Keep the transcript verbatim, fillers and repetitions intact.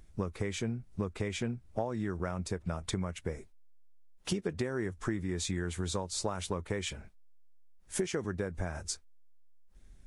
Location, location, all year round tip, not too much bait. Keep a diary of previous year's results slash location. Fish over dead pads.